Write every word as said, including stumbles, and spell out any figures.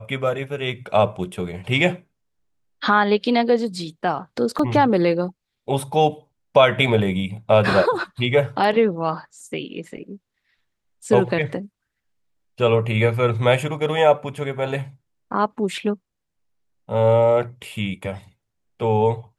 आपकी बारी, फिर एक आप पूछोगे, ठीक है। हाँ, लेकिन अगर जो जीता तो उसको क्या हम्म। मिलेगा? उसको पार्टी मिलेगी आज रात, ठीक है। अरे वाह, सही है, सही है। शुरू ओके, करते हैं। चलो ठीक है, फिर मैं शुरू करूँ या आप पूछोगे पहले? आप पूछ लो। अ, ठीक है। तो